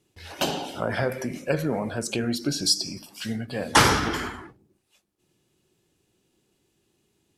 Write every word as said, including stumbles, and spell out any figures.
I had the "everyone has Gary's business teeth" dream again.